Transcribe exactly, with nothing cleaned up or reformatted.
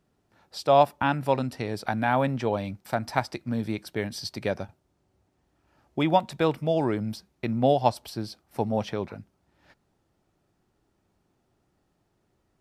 Staff and volunteers are now enjoying fantastic movie experiences together. We want to build more rooms in more hospices for more children.